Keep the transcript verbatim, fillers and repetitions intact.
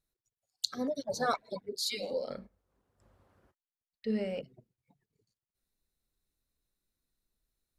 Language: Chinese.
啊，那个好像很久了。对，